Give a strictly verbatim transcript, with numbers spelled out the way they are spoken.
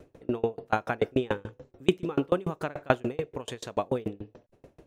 no ta kanek niya. Vitima Antonio hakar kaso ne proses sa baoin.